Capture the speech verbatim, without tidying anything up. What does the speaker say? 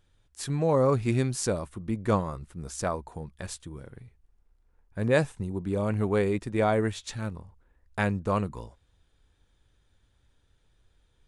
Tomorrow he himself would be gone from the Salcombe estuary, and Ethne would be on her way to the Irish Channel and Donegal.